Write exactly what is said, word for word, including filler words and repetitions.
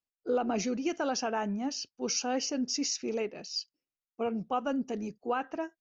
La majoria de les aranyes posseeixen sis fileres, però en poden tenir quatre